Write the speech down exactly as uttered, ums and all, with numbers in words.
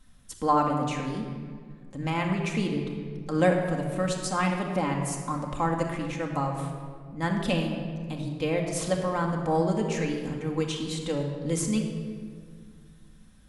Splog in the tree. The man retreated, alert for the first sign of advance on the part of the creature above. None came, and he dared to slip around the bole of the tree under which he stood, listening.